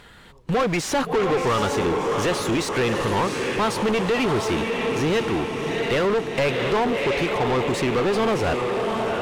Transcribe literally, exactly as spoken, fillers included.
মই বিশ্বাস কৰিব পৰা নাছিলোঁ যে ছুইছ ট্ৰেইনখনৰ পাঁচ মিনিট দেৰি হৈছিল, যিহেতু তেওঁলোক একদম সঠিক সময়সূচীৰ বাবে জনাজাত।